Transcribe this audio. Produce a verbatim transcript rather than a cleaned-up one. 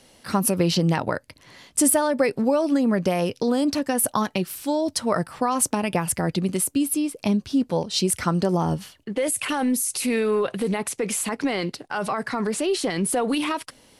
Conservation Network. To celebrate World Lemur Day, Lynn took us on a full tour across Madagascar to meet the species and people she's come to love. This comes to the next big segment of our conversation. So we have